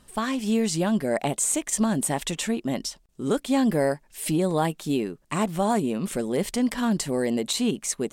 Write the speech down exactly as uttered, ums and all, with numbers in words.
Five years younger at six months after treatment. Look younger, feel like you. Add volume for lift and contour in the cheeks with